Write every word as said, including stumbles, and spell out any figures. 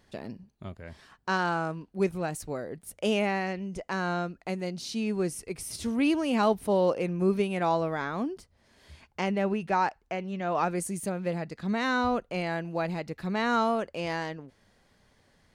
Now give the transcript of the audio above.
Okay. Um, with less words. And um, and then she was extremely helpful in moving it all around. And then we got, and, you know, obviously some of it had to come out and what had to come out. And